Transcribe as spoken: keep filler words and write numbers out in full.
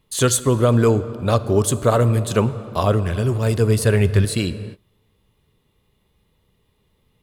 masters ప్రోగ్రామ్లో నా course ప్రారంభించడం ఆరు నెలలు వాయిదా వేశారని తెలిసి